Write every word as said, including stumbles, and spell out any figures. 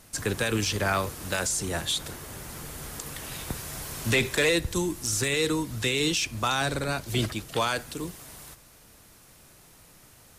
secretário-geral da CIASTA. Decreto zero dez barra vinte e quatro,